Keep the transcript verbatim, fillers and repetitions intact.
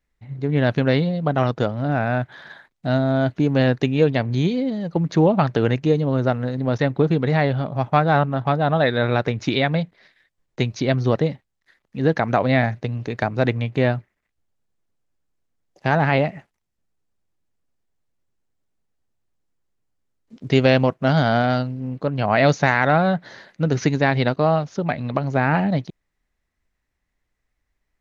Giống như là phim đấy ban đầu là tưởng là ờ, phim về tình yêu nhảm nhí công chúa hoàng tử này kia, nhưng mà dần nhưng mà xem cuối phim mới thấy hay, hóa, hóa ra hóa ra nó lại là, là tình chị em ấy, tình chị em ruột ấy. Nghĩ rất cảm động nha, tình cái cảm gia đình này kia, khá là hay ấy. Thì về một nó hả, con nhỏ Elsa đó, nó được sinh ra thì nó có sức mạnh băng giá này